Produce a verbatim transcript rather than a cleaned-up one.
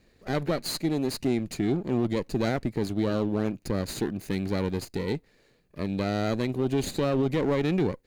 I've got skin in this game too, and we'll get to that because we all want uh, certain things out of this day. And uh, I think we'll just uh, we'll get right into it.